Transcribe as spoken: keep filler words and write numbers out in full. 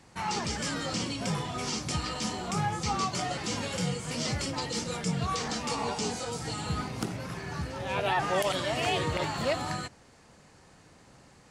Era boa, né?